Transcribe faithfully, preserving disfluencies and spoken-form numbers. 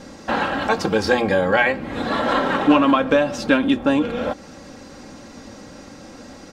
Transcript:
That's a Bazinga, right? One of my best, don't you think?